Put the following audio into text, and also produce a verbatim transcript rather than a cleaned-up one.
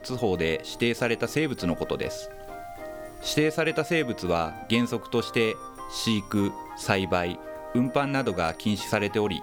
発法で指定された生物のことです。指定された生物は原則として飼育、栽培、運搬などが禁止されており、